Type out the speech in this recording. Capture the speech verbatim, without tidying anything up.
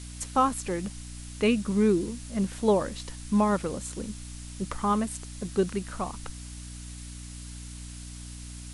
fostered, they grew and flourished marvelously and promised a goodly crop.